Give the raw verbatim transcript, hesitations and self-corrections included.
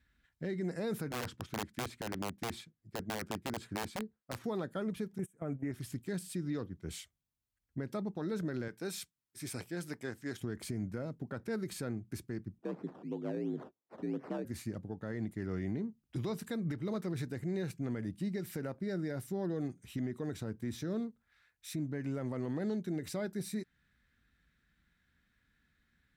Έγινε ένθερμος υποστηρικτής και ερευνητής για την ιατρική της χρήση, αφού ανακάλυψε τις αντιεθιστικές της ιδιότητες. Μετά από πολλές μελέτες στις αρχές δεκαετίας του εξήντα που κατέδειξαν τις περιπτώσεις από κοκαίνη και ηρωίνη, του δόθηκαν διπλώματα ευρεσιτεχνίας στην Αμερική για τη θεραπεία διαφόρων χημικών εξαρτήσεων, συμπεριλαμβανομένων την εξάρτηση